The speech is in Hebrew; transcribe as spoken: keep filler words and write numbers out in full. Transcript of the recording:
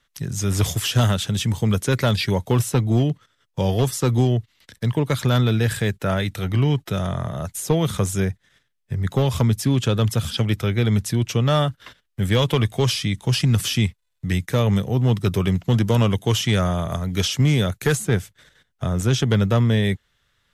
זה, זה חופשה שאנשים יכולים לצאת לאנשים, הכל סגור, או הרוב סגור, אין כל כך לאן ללכת, ההתרגלות, הצורך הזה, מכורח המציאות שאדם צריך עכשיו להתרגל למציאות שונה, מביאה אותו לקושי, קושי נפשי, בעיקר מאוד מאוד גדול. אם אתמול דיברנו על הקושי הגשמי, הכסף, זה שבן אדם